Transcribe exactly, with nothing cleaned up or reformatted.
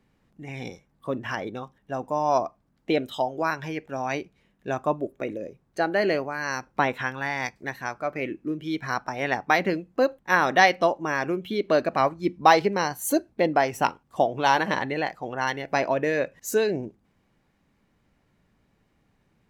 แน่คนไทยเนาะเราก็เตรียมท้องว่างให้เรียบร้อยแล้วก็บุกไปเลยจำได้เลยว่าไปครั้งแรกนะครับก็เป็นรุ่นพี่พาไปนั่นแหละไปถึงปุ๊บอ้าวได้โต๊ะมารุ่นพี่เปิดกระเป๋าหยิบใบขึ้นมาซึบเป็นใบสั่งของร้านอาหารนี่แหละของร้านเนี้ยไปออเดอร์ซึ่ง